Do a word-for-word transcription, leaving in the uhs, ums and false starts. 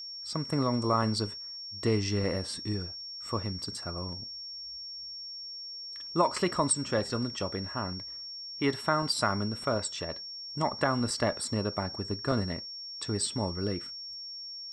something along the lines of D G S U, for him to tell all. Locksley concentrated on the job in hand. He had found Sam in the first shed, not down the steps near the bag with the gun in it, to his small relief.